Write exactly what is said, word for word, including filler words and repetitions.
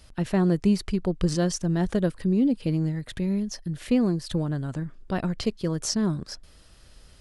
I found that these people possessed a method of communicating their experience and feelings to one another by articulate sounds.